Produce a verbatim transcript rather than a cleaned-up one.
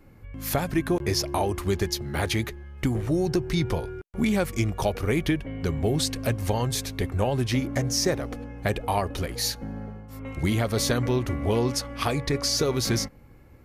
Fabrico is out with its magic to woo the people. We have incorporated the most advanced technology and setup at our place. We have assembled world's high-tech services